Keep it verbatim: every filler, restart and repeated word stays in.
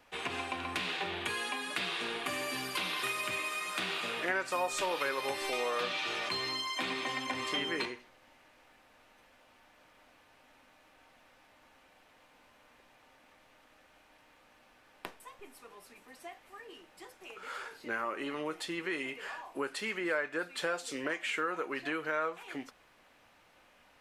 And it's also available for T V. Swivel sweeper set free. Just pay attention. Now, even with T V, with T V I did test and make sure that we do have